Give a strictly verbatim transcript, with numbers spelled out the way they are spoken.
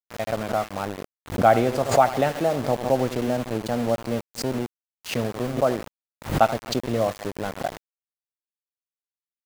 एकामेकाक मारली. गाडयेचो फाटल्यांतल्यान धपको बशिल्ल्यान थंयच्यान वतलें चलून शेंवटून पडलें. ताका चिखली हॉस्पिटलांत घातलें.